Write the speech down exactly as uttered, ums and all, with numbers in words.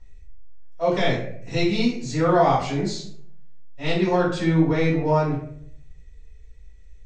Okay, Higgy, zero options. Anduhar, two. Wade, one.